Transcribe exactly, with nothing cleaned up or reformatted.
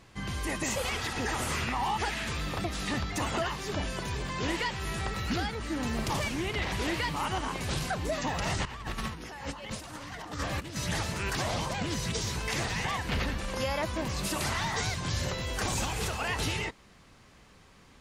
出てのどっちだうが悪くはない見えぬうがまだだそれやらせそれ切る